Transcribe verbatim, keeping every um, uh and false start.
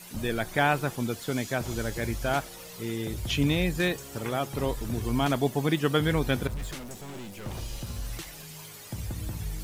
della Casa, Fondazione Casa della Carità eh, cinese, tra l'altro musulmana. Buon pomeriggio, benvenuta in trasmissione. Buon pomeriggio.